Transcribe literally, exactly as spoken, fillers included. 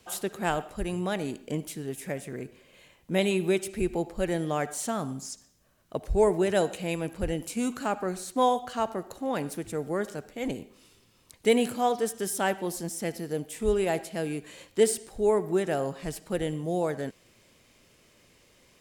the crowd putting money into the treasury. Many rich people put in large sums. A poor widow came and put in two copper, small copper coins, which are worth a penny. Then he called his disciples and said to them, "Truly I tell you, this poor widow has put in more than